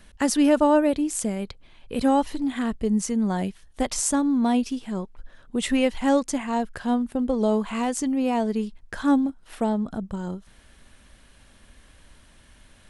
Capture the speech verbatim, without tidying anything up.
As we have already said, it often happens in life that some mighty help which we have held to have come from below has in reality come from above.